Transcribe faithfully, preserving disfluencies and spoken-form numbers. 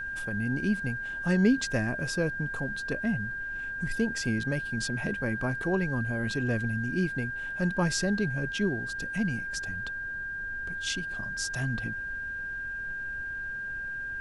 Often in the evening I meet there a certain Comte de N, who thinks he is making some headway by calling on her at eleven in the evening, and by sending her jewels to any extent. But she can't stand him.